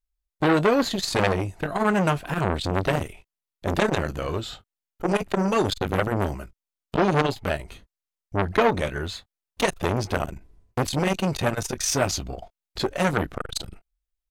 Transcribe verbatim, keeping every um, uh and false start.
There are those who say there aren't enough hours in the day, and then there are those who make the most of every moment. Blue Hills Bank, where go-getters get things done. It's making tennis accessible to every person.